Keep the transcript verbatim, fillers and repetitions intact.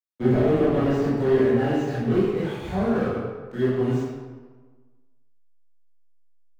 We follow up on this employer, and that is to make it harder for your police